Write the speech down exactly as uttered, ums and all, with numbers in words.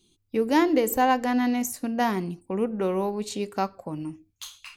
Uganda esalagana ne Sudan ku ludda olw'obukiikakkono.